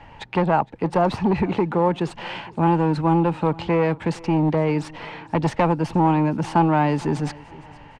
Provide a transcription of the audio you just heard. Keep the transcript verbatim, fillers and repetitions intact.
get up. It's absolutely gorgeous. One of those wonderful, clear, pristine days. I discovered this morning that the sunrise is as